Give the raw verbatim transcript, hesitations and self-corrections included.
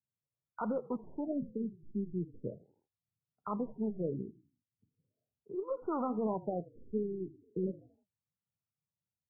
aby otwierać wszystkie życie, abyśmy żyli. I zwróćcie uwagę na to, czy